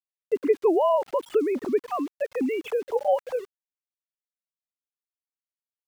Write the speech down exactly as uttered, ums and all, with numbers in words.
It is the war for swimming to become second nature to all.